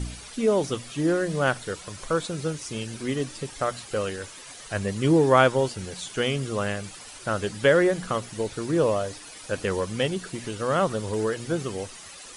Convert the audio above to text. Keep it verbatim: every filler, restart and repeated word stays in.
Peals of jeering laughter from persons unseen greeted TikTok's failure, and the new arrivals in this strange land found it very uncomfortable to realize that there were many creatures around them who were invisible.